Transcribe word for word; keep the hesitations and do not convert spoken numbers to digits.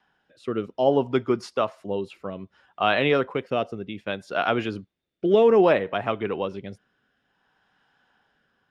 sort of all of the good stuff flows from. Uh, any other quick thoughts on the defense? I was just blown away by how good it was against